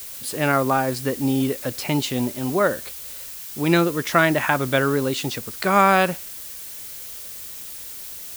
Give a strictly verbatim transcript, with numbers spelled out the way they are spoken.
in our lives that need attention and work. We know that we're trying to have a better relationship with God.